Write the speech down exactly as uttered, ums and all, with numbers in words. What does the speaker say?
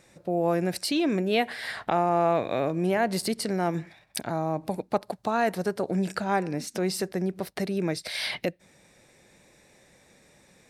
по эн эф ти, мне, меня действительно подкупает вот эта уникальность, то есть это неповторимость. Это